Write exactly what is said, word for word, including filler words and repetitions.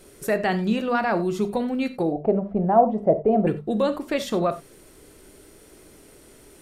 José Danilo Araújo comunicou que no final de setembro o banco fechou a